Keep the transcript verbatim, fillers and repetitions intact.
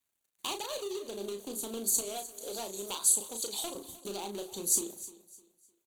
عاد عادي جدا لما يكون ثمن السيارات غالي مع السقوط الحر للعملة التونسية.